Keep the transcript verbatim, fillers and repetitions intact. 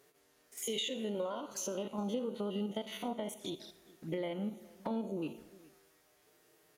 Ses cheveux noirs se répandaient autour d'une tête fantastique, blême, enrouée.